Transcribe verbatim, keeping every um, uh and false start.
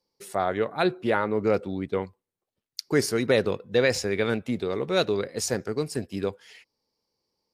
tariffario al piano gratuito. Questo, ripeto, deve essere garantito dall'operatore e sempre consentito